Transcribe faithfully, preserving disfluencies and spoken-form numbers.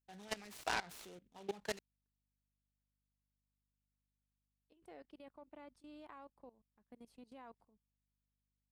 Não é mais fácil? Alguma caneta? Então, eu queria comprar de álcool, a canetinha de álcool.